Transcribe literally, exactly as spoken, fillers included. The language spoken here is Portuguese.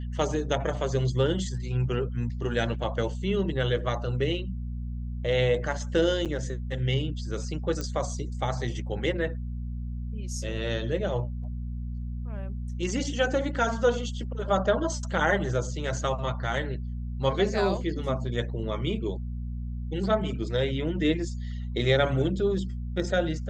Fazer, dá para fazer uns lanches e embrulhar no papel filme, né? Levar também. É, castanhas, sementes, assim, coisas faci- fáceis de comer, né? Isso. É legal. É. Existe, já teve casos da gente, tipo, levar até umas carnes, assim, assar uma carne. Uma vez eu Legal. fiz uma trilha com um amigo, uns amigos, né? E um deles, ele era muito especialista